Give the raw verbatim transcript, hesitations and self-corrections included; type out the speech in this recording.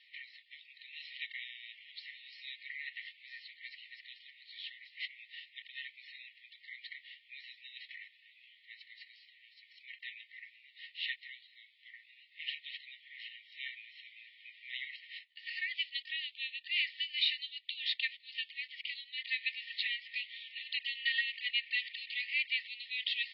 Трагедії звинувачує